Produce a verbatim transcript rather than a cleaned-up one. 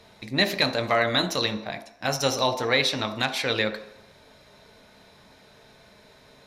significant environmental impact, as does alteration of naturally occurring